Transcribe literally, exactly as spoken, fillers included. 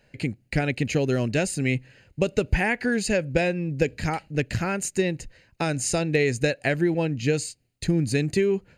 can kind of control their own destiny. But the Packers have been the co- the constant on Sundays that everyone just tunes into